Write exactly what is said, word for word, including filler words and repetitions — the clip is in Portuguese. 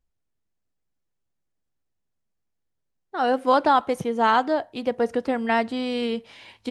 Não, eu vou dar uma pesquisada e depois que eu terminar de, de